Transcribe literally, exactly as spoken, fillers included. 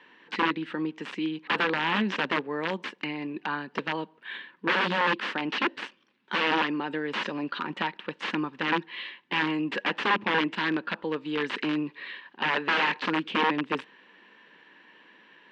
opportunity for me to see other lives, other worlds, and uh, develop really unique friendships. Uh, my mother is still in contact with some of them, and at some point in time, a couple of years in, uh, they actually came and visited